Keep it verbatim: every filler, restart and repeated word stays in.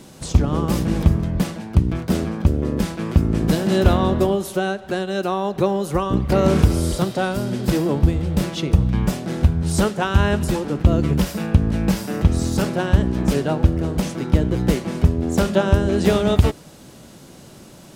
strong. Then it all goes flat, then it all goes wrong, 'cause sometimes you're a windshield, sometimes you're the bugger, sometimes it all comes together, baby. Sometimes you're a